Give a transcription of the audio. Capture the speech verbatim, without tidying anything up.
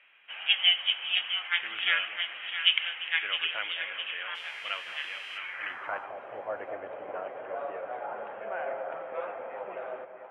It was, uh, I did overtime with him in jail when I was in Seattle, and he tried so hard to convince me not to go to Seattle.